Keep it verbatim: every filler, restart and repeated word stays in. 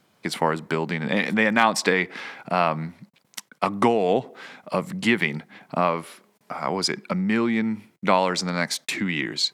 as far as building. And they announced a um, a goal of giving of, how was it, a million dollars in the next two years.